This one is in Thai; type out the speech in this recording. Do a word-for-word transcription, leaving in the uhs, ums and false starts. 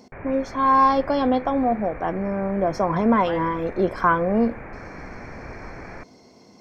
ไม่ใช่ ก็ยังไม่ต้องโมโห แป๊บหนึ่ง เดี๋ยวส่งให้ใหม่ไง อีกครั้ง